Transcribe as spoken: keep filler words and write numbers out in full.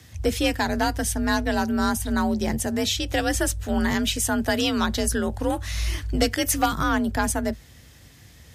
de fiecare dată să meargă la dumneavoastră în audiență. Deși trebuie să spunem și să întărim acest lucru, de câțiva ani Casa de